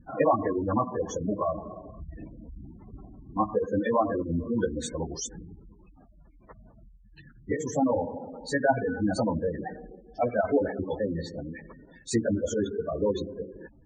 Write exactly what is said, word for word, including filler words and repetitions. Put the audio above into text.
evankeliumin ja Matteuksen mukaan. Matteuksen evankeliumin kuudennessa luvussa. Jeesus sanoo, se tähden minä sanon teille, älkää huolehtiko hengestänne, sitä mitä söisitte tai joisitte,